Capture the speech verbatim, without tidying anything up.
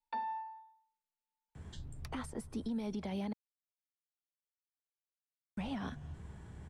Das ist die E-Mail, die Diana... Rhea.